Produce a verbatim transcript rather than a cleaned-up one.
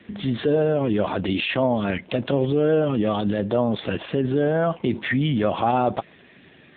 dix heures, il y aura des chants à quatorze heures, il y aura de la danse à seize heures, et puis il y aura